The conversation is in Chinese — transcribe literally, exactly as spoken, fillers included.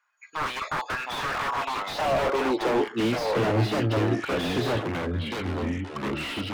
又一获分是奥地利州离斯兰县的一个市镇。